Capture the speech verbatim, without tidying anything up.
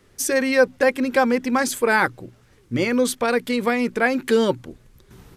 seria tecnicamente mais fraco, menos para quem vai entrar em campo.